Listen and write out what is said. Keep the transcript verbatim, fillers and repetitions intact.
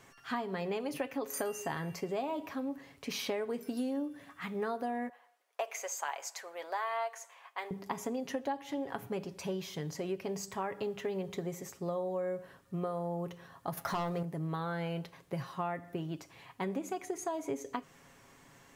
Hi, my name is Raquel Sousa, and today I come to share with you another exercise to relax and as an introduction of meditation, so you can start entering into this slower mode of calming the mind, the heartbeat. And this exercise is